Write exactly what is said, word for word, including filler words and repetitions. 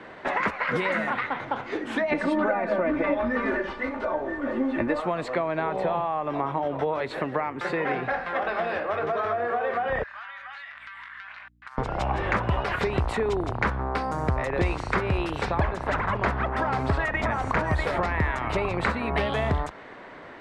Yeah. Sehr cool. Right there. And this one is going out to all of my homeboys from Brompton City. Feet two. Big D. Brompton City. Frown. K M C, baby.